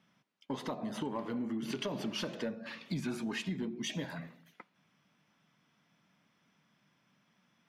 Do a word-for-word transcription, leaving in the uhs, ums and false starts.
Ostatnie słowa wymówił z syczącym szeptem i ze złośliwym uśmiechem.